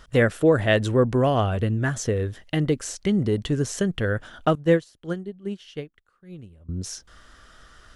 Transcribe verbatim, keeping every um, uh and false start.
Their foreheads were broad and massive, and extended to the center of their splendidly shaped craniums.